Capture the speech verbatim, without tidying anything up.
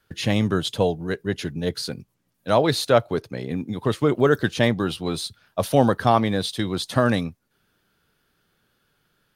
Chambers told R- Richard Nixon. It always stuck with me. And of course, Whit- Whittaker Chambers was a former communist who was turning